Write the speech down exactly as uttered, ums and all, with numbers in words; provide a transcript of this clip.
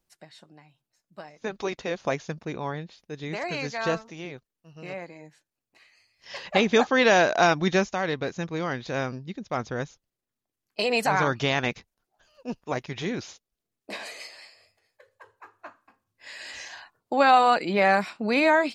special names. But Simply Tiff, like Simply Orange, the juice, there because you it's go. just you. Mm-hmm. Yeah, it is. Hey, feel free to, um, we just started, but Simply Orange, um, you can sponsor us. Anytime. It's organic, like your juice. Well, yeah, we are